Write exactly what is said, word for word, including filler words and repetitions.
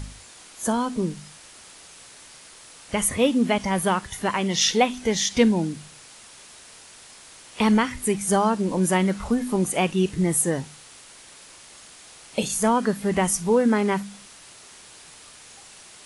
Sorgen. Das Regenwetter sorgt für eine schlechte Stimmung. Er macht sich Sorgen um seine Prüfungsergebnisse. Ich sorge für das Wohl meiner